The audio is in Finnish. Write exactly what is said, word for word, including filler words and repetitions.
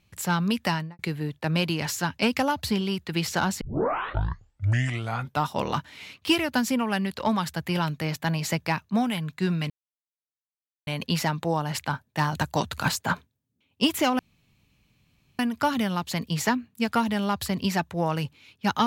saa mitään näkyvyyttä mediassa eikä lapsiin liittyvissä asioissa millään taholla. Kirjoitan sinulle nyt omasta tilanteestani sekä monen kymmenen isän puolesta täältä Kotkasta. Itse olen kahden lapsen isä ja kahden lapsen isäpuoli ja